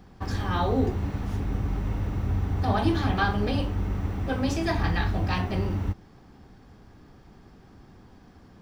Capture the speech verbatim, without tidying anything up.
เขาแต่ว่าที่ผ่านมามันไม่มันไม่ใช่สถานะของการเป็น